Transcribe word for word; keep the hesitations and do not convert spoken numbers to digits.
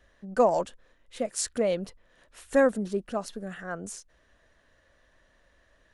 God!" she exclaimed, fervently clasping her hands.